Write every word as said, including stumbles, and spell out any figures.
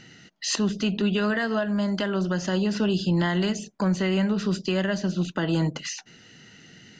Sustituyó gradualmente a los vasallos originales, concediendo sus tierras a sus parientes.